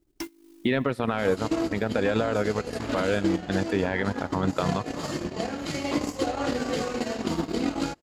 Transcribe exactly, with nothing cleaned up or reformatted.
Ir en persona a ver eso. Me encantaría, la verdad, que participar en, en este viaje que me estás comentando.